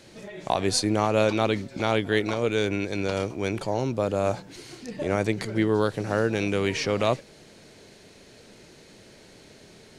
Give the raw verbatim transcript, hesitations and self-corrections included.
Obviously not a not a not a great note in, in the win column, but uh, you know, I think we were working hard and we showed up.